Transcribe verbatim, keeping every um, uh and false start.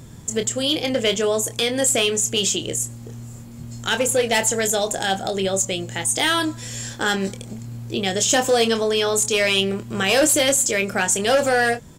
between individuals in the same species. Obviously, that's a result of alleles being passed down. Um, you know, the shuffling of alleles during meiosis, during crossing over.